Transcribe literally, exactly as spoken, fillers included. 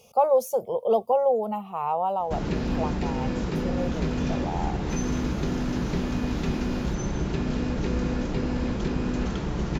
ก็รู้สึก ร เราก็รู้นะคะว่า เราอะมีพลังงานที่ไม่ดี แต่ว่า